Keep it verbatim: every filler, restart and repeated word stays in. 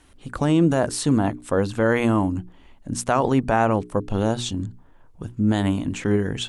He claimed that sumac for his very own and stoutly battled for possession with many intruders.